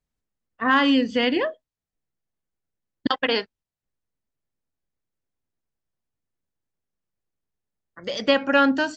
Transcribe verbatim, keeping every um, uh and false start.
Ay, ¿en serio? No, pero de, de pronto